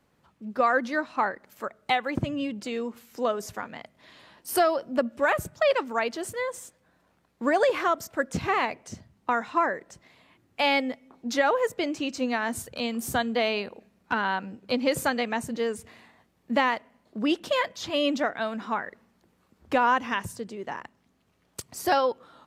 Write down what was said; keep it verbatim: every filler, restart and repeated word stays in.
Guard your heart, for everything you do flows from it. So the breastplate of righteousness really helps protect our heart. And Joe has been teaching us in Sunday, um, in his Sunday messages, that we can't change our own heart. God has to do that. So